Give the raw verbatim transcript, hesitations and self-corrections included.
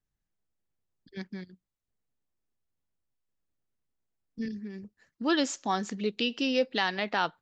हम्म हम्म वो रिस्पॉन्सिबिलिटी कि ये प्लानट आप